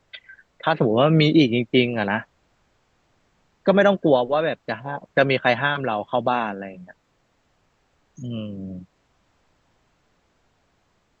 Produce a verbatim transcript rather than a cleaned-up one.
ถ้าสมมติว่ามีอีกจริงๆอะนะก็ไม่ต้องกลัวว่าแบบจะห้าจะมีใครห้ามเราเข้าบ้านอะไรอย่างเงี้ยอืม